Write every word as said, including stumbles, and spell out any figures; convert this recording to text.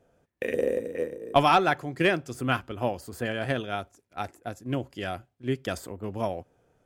Av alla konkurrenter som Apple har så ser jag hellre att, att, att Nokia lyckas och går bra